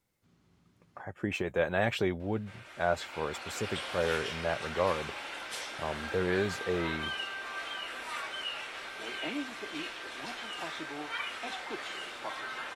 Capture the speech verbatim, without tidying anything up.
I appreciate that, and I actually would ask for a specific prayer in that regard. Um, there is a... They aim to eat as much as possible, as quickly as possible.